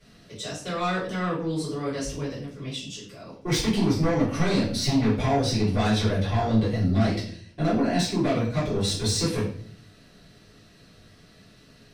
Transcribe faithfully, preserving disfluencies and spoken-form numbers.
It just, there are there are rules of the road as to where that information should go. We're speaking with Norma Craham, Senior Policy Advisor at Holland and Knight, and I want to ask you about a couple of specific